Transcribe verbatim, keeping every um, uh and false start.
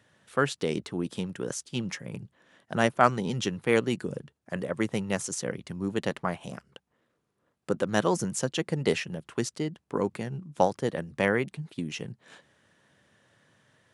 First day till we came to a steam train, and I found the engine fairly good, and everything necessary to move it at my hand. But the metal's in such a condition of twisted, broken, vaulted, and buried confusion